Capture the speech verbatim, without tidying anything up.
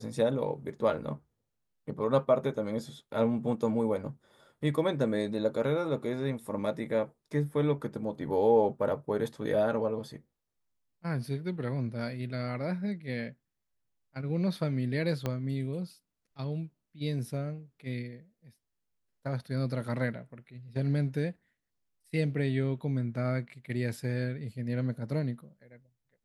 presencial o virtual, ¿no? Que por una parte también eso es un punto muy bueno. Y coméntame, de la carrera de lo que es de informática, ¿qué fue lo que te motivó para poder estudiar o algo así? Ah, excelente pregunta. Y la verdad es de que algunos familiares o amigos aún piensan que estaba estudiando otra carrera, porque inicialmente siempre yo comentaba que quería ser ingeniero mecatrónico. Era como que